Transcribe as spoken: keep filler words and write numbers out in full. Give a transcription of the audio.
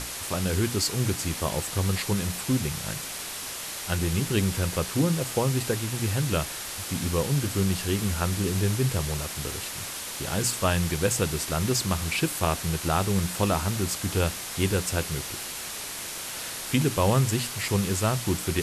auf ein erhöhtes Ungeziferaufkommen schon im Frühling ein. An den niedrigen Temperaturen erfreuen sich dagegen die Händler, die über ungewöhnlich regen Handel in den Wintermonaten berichten. Die eisfreien Gewässer des Landes machen Schifffahrten mit Ladungen voller Handelsgüter jederzeit möglich. Viele Bauern sichten schon ihr Saatgut für die